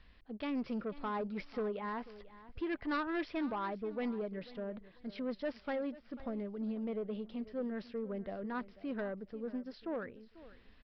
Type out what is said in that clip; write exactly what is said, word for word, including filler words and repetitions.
Again, Tink replied, "You silly ass." Peter could not understand why, but Wendy understood, and she was just slightly disappointed when he admitted that he came to the nursery window, not to see her, but to listen to stories.